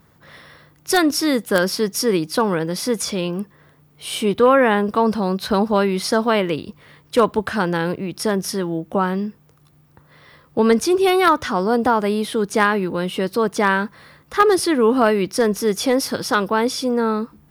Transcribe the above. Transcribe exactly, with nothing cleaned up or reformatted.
政治则是治理众人的事情，许多人共同存活于社会里，就不可能与政治无关。我们今天要讨论到的艺术家与文学作家，他们是如何与政治牵扯上关系呢？